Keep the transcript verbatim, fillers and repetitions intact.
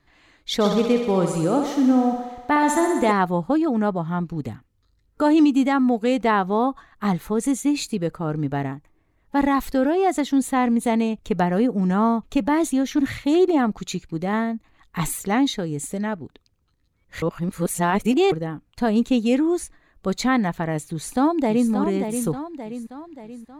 شاهد بازیاشون و بعضا دعواهای اونا با هم بودم. گاهی میدیدم موقع دعوا الفاظ زشتی به کار میبرن و رفتارایی ازشون سر میزنه که برای اونا که بعضیاشون خیلی هم کوچیک بودن اصلاً شایسته نبود. خیلی فرصت دیگه بردم تا اینکه یه روز با چند نفر از دوستام در این مورد صحبت